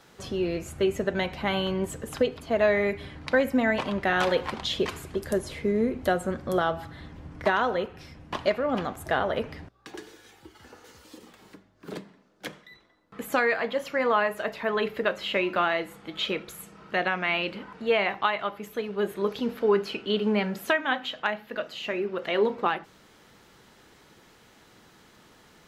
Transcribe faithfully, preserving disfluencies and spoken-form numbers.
To use. These are the McCain's sweet potato, rosemary and garlic chips, because who doesn't love garlic? Everyone loves garlic. So I just realized I totally forgot to show you guys the chips that I made. Yeah, I obviously was looking forward to eating them so much I forgot to show you what they look like.